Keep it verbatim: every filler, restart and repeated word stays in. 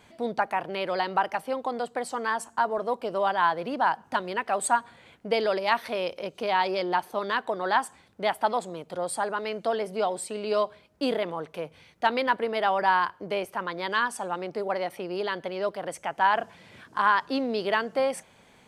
Punta Carnero, la embarcación con dos personas a bordo quedó a la deriva, también a causa del oleaje que hay en la zona, con olas de hasta dos metros. Salvamento les dio auxilio y remolque. También a primera hora de esta mañana, Salvamento y Guardia Civil han tenido que rescatar a inmigrantes